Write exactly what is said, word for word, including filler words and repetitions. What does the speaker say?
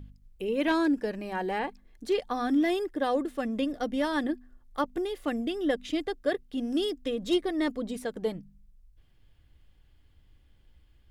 एह् र्हान करने आह्‌ला ऐ जे आनलाइन क्राउडफंडिंग अभियान अपने फंडिंग लक्षें तक्कर किन्नी तेजी कन्नै पुज्जी सकदे न।